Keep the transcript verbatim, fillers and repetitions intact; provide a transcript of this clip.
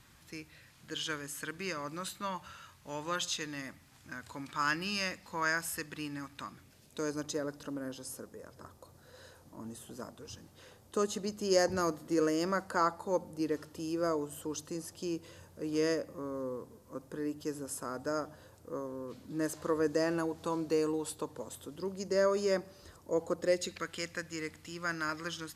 države Srbije, odnosno ovlašćene kompanije koja se brine o tome. To je znači Elektromreža Srbije, tako? Oni su zaduženi. To će biti jedna od dilema kako direktiva u suštinski je otprilike za sada nesprovedena u tom delu u sto posto. Drugi deo je oko trećeg paketa direktiva nadležnosti